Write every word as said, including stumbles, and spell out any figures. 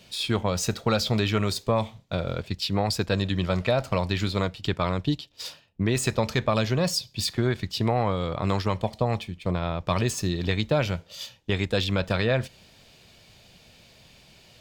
sur cette relation des jeunes au sport, euh, effectivement, cette année deux mille vingt-quatre, lors des Jeux Olympiques et Paralympiques. Mais c'est entré par la jeunesse, puisque, effectivement, euh, un enjeu important, tu, tu en as parlé, c'est l'héritage, l'héritage immatériel.